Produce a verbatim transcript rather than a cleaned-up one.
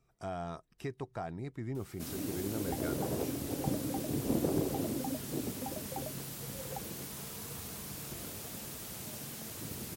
Α, και το κάνει επειδή είναι ο Φίντσερ και δεν είναι Αμερικάνος.